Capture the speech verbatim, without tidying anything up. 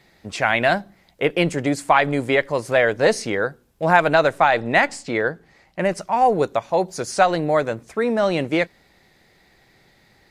In China, it introduced five new vehicles there this year. We'll have another five next year, and it's all with the hopes of selling more than three million vehicles.